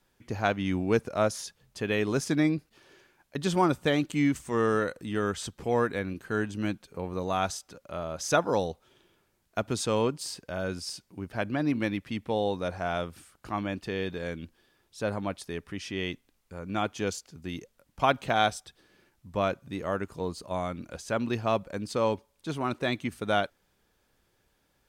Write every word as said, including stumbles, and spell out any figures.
to have you with us today listening. I just want to thank you for your support and encouragement over the last uh, several episodes, as we've had many, many people that have commented and said how much they appreciate uh, not just the podcast, but the articles on Assembly Hub. And so just want to thank you for that.